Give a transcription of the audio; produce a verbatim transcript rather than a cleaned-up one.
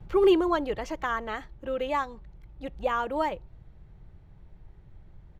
พรุ่งนี้มึงวันหยุดราชการนะรู้หรือยังหยุดยาวด้วย